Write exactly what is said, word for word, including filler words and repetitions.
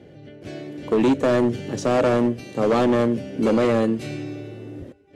kulitan, asaran, tawanan, damayan,